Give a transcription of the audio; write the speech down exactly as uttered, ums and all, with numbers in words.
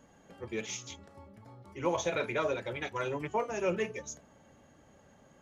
propio. Y luego se ha retirado de la cabina con el uniforme de los Lakers.